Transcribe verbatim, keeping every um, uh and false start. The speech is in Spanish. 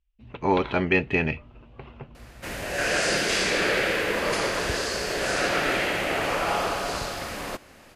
¿O también tiene?